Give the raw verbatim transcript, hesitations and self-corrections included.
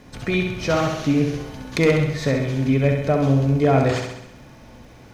Spicciati che sei in diretta mondiale.